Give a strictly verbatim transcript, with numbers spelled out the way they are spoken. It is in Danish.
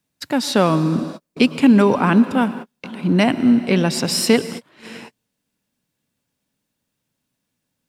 Mennesker, som ikke kan nå andre, eller hinanden, eller sig selv.